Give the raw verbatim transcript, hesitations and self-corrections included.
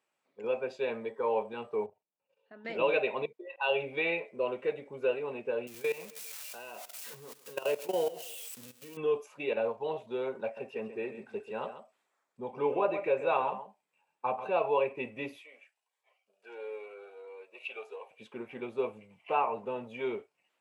Bezrat Hashem, Mekorov, bientôt. Amen. Alors regardez, on était arrivé, dans le cas du Kuzari, on est arrivé à la réponse du Notzri, à la réponse de la chrétienté, du chrétien. Donc le roi des Khazars, après avoir été déçu de, des philosophes, puisque le philosophe parle d'un Dieu